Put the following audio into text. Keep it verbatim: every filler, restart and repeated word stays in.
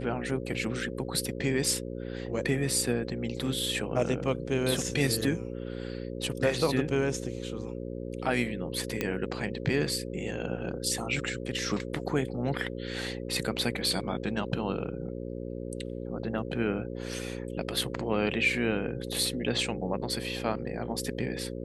découvert un jeu auquel je jouais beaucoup, c'était P E S. Ouais. P E S euh, deux mille douze sur, à l'époque, P E S, sur P S deux. Sur P S deux. De P E S, c'était quelque chose. Hein. Ah oui, oui, non, c'était euh, le prime de P E S. Et euh, c'est un jeu que, auquel je jouais beaucoup avec mon oncle. Et c'est comme ça que ça m'a donné un peu, euh, ça m'a donné un peu euh, la passion pour euh, les jeux euh, de simulation. Bon, maintenant c'est FIFA, mais avant c'était P E S.